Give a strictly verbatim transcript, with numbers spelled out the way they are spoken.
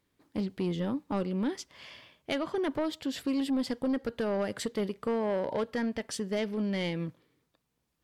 ελπίζω όλοι μας. Εγώ έχω να πω στους φίλους μας ακούνε από το εξωτερικό όταν ταξιδεύουν